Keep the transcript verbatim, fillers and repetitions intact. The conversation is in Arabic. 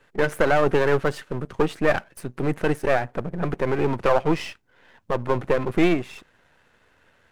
يا اسطى القهوه دي غريبه فشخ، كان بتخش لا ستمية فارس قاعد. طب يا جدعان بتعملوا ايه؟ ما بتروحوش؟ ما ب- ما بتعملوا فيش.